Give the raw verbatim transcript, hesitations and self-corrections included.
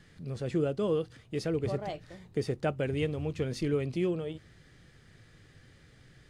nos ayuda a todos, y es algo que se, que se está perdiendo mucho en el siglo veintiuno. Y